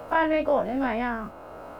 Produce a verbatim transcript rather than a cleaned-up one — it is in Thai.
ป้าไม่โกรธได้ไหมอ่ะ